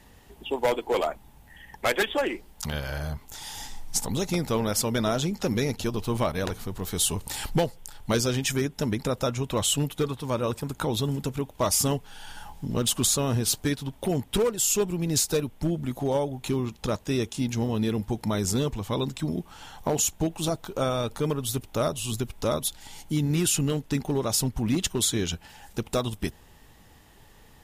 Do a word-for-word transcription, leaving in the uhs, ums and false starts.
Sou Valdo Colares. Mas é isso aí. É. Estamos aqui então nessa homenagem também aqui ao doutor Varela, que foi professor. Bom, mas a gente veio também tratar de outro assunto, né, doutor Varela, que anda causando muita preocupação, uma discussão a respeito do controle sobre o Ministério Público, algo que eu tratei aqui de uma maneira um pouco mais ampla, falando que o, aos poucos a, a Câmara dos Deputados, os deputados, e nisso não tem coloração política, ou seja, deputado do P T,